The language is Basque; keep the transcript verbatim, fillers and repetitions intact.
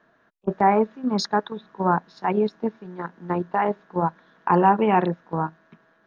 Eta ezin eskatuzkoa, saihestezina, nahitaezkoa, halabeharrezkoa.